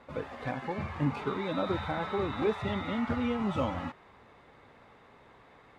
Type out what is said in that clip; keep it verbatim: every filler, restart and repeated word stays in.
But tackle and carry another tackler with him into the end zone.